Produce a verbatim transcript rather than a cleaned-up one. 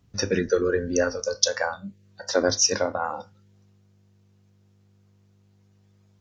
per il dolore inviato da Jagan attraverso il Radhaan.